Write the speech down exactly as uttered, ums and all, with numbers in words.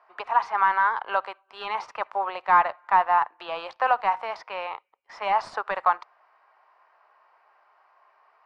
empieza la semana, lo que tienes que publicar cada día. Y esto lo que hace es que seas súper consciente.